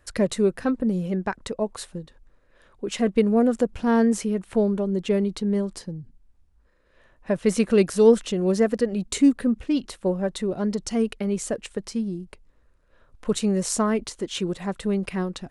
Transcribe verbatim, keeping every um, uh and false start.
asked her to accompany him back to Oxford, which had been one of the plans he had formed on the journey to Milton. Her physical exhaustion was evidently too complete for her to undertake any such fatigue, putting the sight that she would have to encounter